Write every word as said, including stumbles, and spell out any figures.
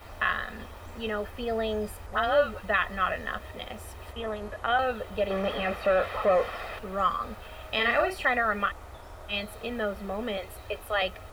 um, you know, feelings of that not enoughness, feelings of getting the answer, quote, wrong. And I always try to remind clients in those moments, it's like,